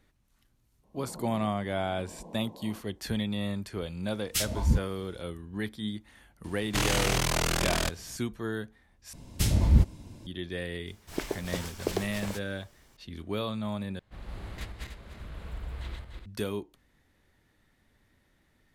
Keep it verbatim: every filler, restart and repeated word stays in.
What's going on, guys? Thank you for tuning in to another episode of Ricky Radio. Got a super you today. Her name is Amanda. She's well known in the dope